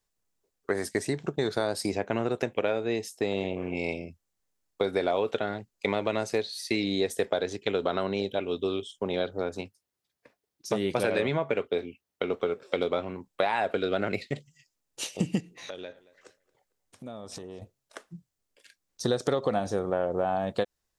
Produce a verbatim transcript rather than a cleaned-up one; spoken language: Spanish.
Pues es que sí, porque, o sea, si sacan otra temporada de este, pues de la otra, ¿qué más van a hacer si este parece que los van a unir a los dos universos así? Va Sí, va a ser del claro. mismo, pero pues, pues, lo- pues- pues los van a, un- ah, pues los van a unir. Hablar. No, sí. Sí la espero con ansias, la verdad.